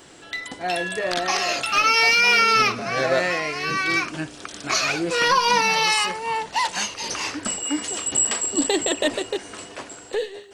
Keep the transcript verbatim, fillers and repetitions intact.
Ada. Nak ayus. Ayus.